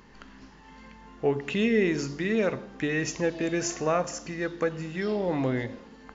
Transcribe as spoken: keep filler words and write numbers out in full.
окей сбер песня переславские подъемы.